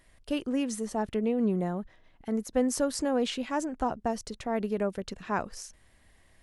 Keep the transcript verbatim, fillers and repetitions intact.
Kate leaves this afternoon, you know, and it's been so snowy she hasn't thought best to try to get over to the house.